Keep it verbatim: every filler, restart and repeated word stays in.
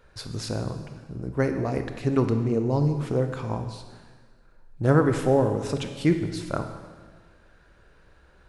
of the sound, and the great light kindled in me a longing for their cause, never before with such acuteness felt.